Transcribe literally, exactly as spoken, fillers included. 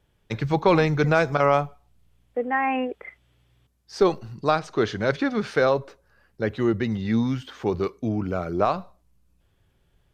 Thank you for calling. Good night, Mara. Good night. So, last question. Have you ever felt like you were being used for the ooh la la?